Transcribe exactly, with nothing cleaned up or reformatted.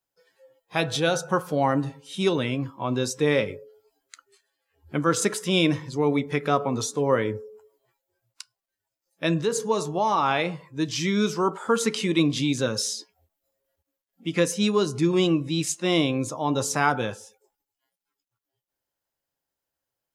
had just performed healing on this day. And verse sixteen is where we pick up on the story. And this was why the Jews were persecuting Jesus, because he was doing these things on the Sabbath.